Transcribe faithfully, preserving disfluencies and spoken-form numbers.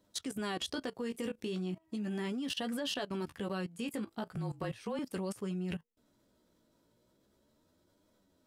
знают, что такое терпение. Именно они шаг за шагом открывают детям окно в большой взрослый мир.